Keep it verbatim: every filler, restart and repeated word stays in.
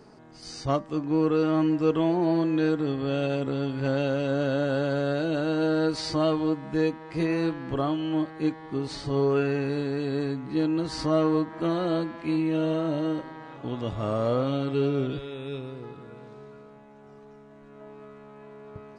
सतगुर अंदरों निर्वैर है, सब देखे ब्रह्म एक सोए, जिन सब का किया उद्धार।